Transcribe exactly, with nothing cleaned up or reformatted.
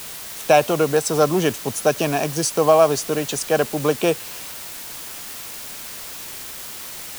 v této době se zadlužit. V podstatě neexistovala v historii České republiky